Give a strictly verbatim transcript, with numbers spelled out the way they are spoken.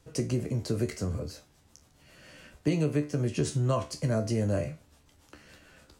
to give into victimhood. Being a victim is just not in our D N A.